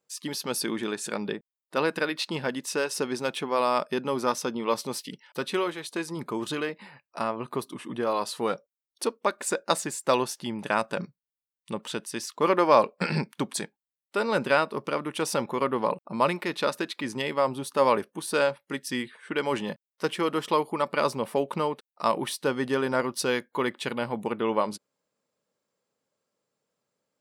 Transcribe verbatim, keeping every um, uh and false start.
S tím jsme si užili srandy. Tahle tradiční hadice se vyznačovala jednou zásadní vlastností. Stačilo, že jste z ní kouřili a vlhkost už udělala svoje. Co pak se asi stalo s tím drátem? No přeci skorodoval. Tupci. Tenhle drát opravdu časem korodoval a malinké částečky z něj vám zůstávaly v puse, v plicích, všude možně. Stačilo do šlouchu na prázdno fouknout a už jste viděli na ruce, kolik černého bordelu vám z...